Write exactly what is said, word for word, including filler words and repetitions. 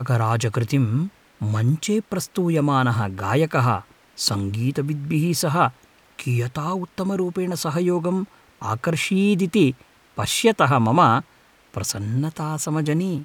त्यागराजकृतिं मञ्चे प्रस्तूयमानः गायकः सङ्गीतविद्भिः सह कियता उत्तमरूपेण सहयोगम् आकर्षीदिति पश्यतः मम प्रसन्नता समजनि।